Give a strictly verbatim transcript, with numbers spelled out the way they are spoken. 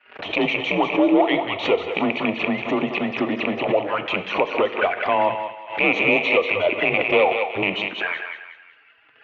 Extension two one four four eight eight seven, three three three, three three three three, from one nineteen truck wreck dot com. Please hold stuff in that N F L news.